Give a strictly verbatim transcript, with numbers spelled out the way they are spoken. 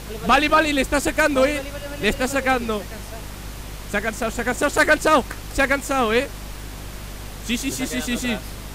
Vale, vale, vale, le está sacando, vale, eh. Vale, vale, vale, le está vale, sacando. Vale, vale. Se ha cansado, se ha cansado, se ha cansado. Se ha cansado, eh. Sí, sí, sí, sí, sí, sí.